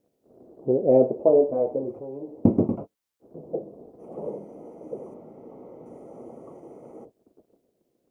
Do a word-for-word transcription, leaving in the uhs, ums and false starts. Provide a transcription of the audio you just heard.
I'm going to add the plant back that we cleaned.